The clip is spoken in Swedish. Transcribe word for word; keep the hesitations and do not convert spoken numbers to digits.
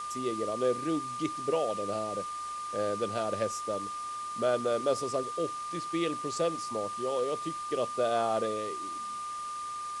seger. Han är ruggigt bra den här, eh, den här hästen. Men, eh, men som sagt åttio spelprocent snart. Ja, jag tycker att det är... Eh,